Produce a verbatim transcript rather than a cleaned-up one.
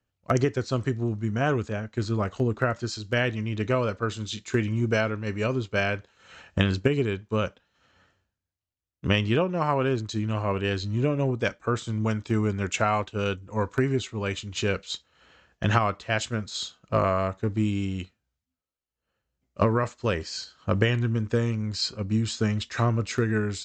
I get that some people will be mad with that because they're like, holy crap, this is bad. You need to go. That person's treating you bad or maybe others bad and is bigoted. But man, you don't know how it is until you know how it is. And you don't know what that person went through in their childhood or previous relationships and how attachments uh, could be a rough place. Abandonment things, abuse things, trauma triggers.